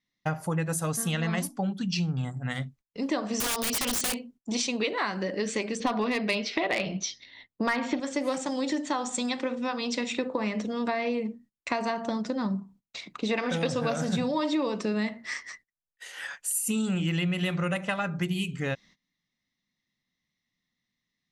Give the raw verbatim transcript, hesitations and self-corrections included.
A folha da salsinha, ela é mais Uhum. pontudinha, né? Então, visualmente eu não sei distinguir nada. Eu sei que o sabor é bem diferente. Mas se você gosta muito de salsinha, provavelmente acho que o coentro não vai casar tanto, não. Porque geralmente a pessoa gosta de um Aham. ou de outro, né? Sim, ele me lembrou daquela briga